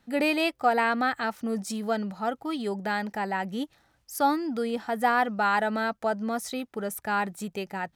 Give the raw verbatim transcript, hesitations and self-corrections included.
हेगडेले कलामा आफ्नो जीवनभरको योगदानका लागि सन् दुई हजार बाह्रमा पद्मश्री पुरस्कार जितेका